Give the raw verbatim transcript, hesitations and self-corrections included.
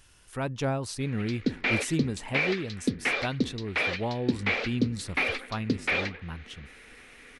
Fragile scenery would seem as heavy and substantial as the walls and beams of the finest old mansion.